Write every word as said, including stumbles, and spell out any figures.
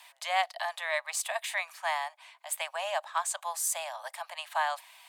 debt under a restructuring plan as they weigh a possible sale. The company filed